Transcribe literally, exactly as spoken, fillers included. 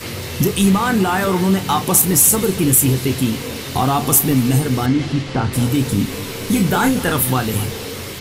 जो ईमान लाए और उन्होंने आपस में सब्र की नसीहतें की और आपस में मेहरबानी की ताकीदें की, ये दाईं तरफ वाले हैं।